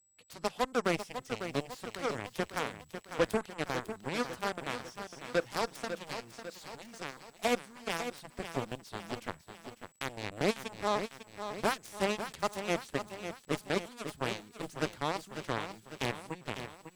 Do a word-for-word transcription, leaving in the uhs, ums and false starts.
So the Honda Racing team in Sakura, Japan, we're talking about real-time analysis that helps engineers squeeze out every ounce of performance on the track. And the amazing part, that same cutting-edge thinking is making its way into the cars we drive every day.